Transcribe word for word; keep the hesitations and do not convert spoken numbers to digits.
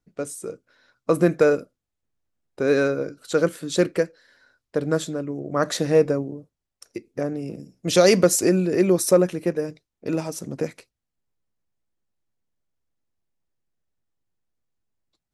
بس قصدي انت أنت شغال في شركة انترناشونال ومعاك شهادة و... يعني مش عيب، بس ايه اللي, إيه اللي وصلك لكده؟ يعني ايه اللي حصل؟ ما تحكي.